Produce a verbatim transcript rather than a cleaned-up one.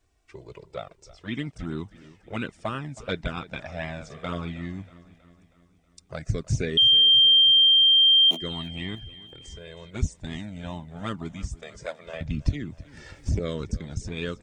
little dots. It's reading through. When it finds a dot that has a value, like let's say, go in here and say, when this thing, you know, remember these things have an I D too. So it's going to say, okay,